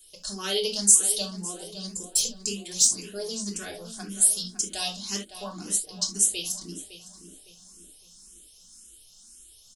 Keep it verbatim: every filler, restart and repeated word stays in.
It collided against the stone wall, the vehicle tipped dangerously, hurling the driver from his seat to dive head foremost into the space beneath.